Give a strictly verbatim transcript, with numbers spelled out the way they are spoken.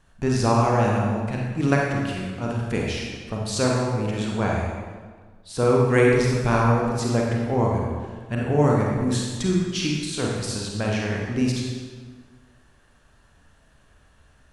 Bizarre animal can electrocute other fish from several meters away. So great is the power of its electric organ, an organ whose two cheek surfaces measure at least